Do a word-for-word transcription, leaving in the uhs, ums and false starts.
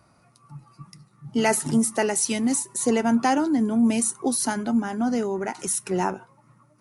Las instalaciones se levantaron en un mes usando mano de obra esclava.